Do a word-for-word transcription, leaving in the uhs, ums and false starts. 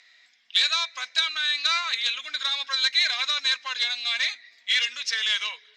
లేదా ప్రత్యామ్నాయంగా ఈ ఎల్లుగుంట గ్రామ ప్రజలకి రహదారిని ఏర్పాటు చేయడం కానీ ఈ రెండు చేయలేదు.